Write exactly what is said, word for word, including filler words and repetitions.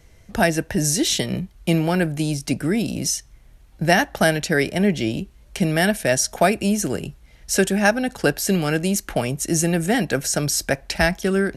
occupies a position in one of these degrees, that planetary energy can manifest quite easily. So to have an eclipse in one of these points is an event of some spectacular